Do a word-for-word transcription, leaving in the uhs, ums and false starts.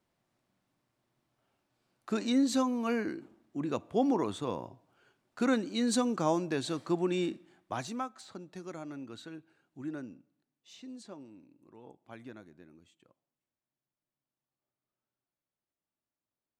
그 인성을 우리가 봄으로써 그런 인성 가운데서 그분이 마지막 선택을 하는 것을 우리는 신성으로 발견하게 되는 것이죠.